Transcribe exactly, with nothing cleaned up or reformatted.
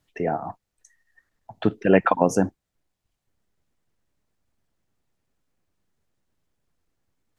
a, a tutte le cose.